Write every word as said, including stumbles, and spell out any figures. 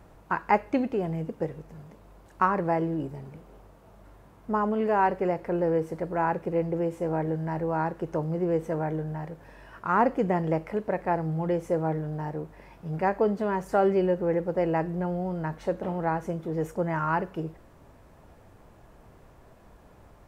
ఆ యాక్టివిటీ అనేది పెరుగుతుంది. ఆర్ వాల్యూ ఇదండి. మామూలుగా ఆర్కి లెక్కల్లో వేసేటప్పుడు ఆర్కి రెండు వేసేవాళ్ళు ఉన్నారు, ఆర్కి తొమ్మిది వేసేవాళ్ళు ఉన్నారు, ఆర్కి దాని లెక్కల ప్రకారం మూడు వేసేవాళ్ళు ఉన్నారు. ఇంకా కొంచెం ఆస్ట్రాలజీలోకి వెళ్ళిపోతే లగ్నము నక్షత్రం రాశిని చూసేసుకునే ఆర్కి